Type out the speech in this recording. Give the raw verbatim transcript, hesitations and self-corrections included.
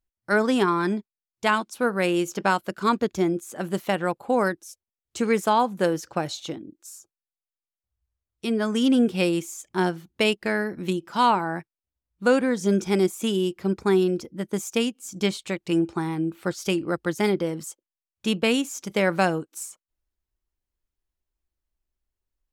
Early on, doubts were raised about the competence of the federal courts to resolve those questions. In the leading case of Baker v. Carr, voters in Tennessee complained that the state's districting plan for state representatives debased their votes.